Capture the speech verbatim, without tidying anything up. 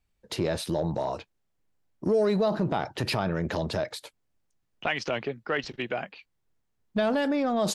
T S Lombard. Rory, welcome back to China in Context. Thanks, Duncan. Great to be back. Now, let me ask